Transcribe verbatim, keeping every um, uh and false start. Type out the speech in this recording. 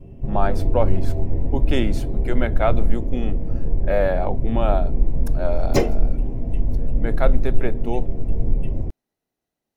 mais pró-risco. Por que isso? Porque o mercado viu com é, alguma... É, o mercado interpretou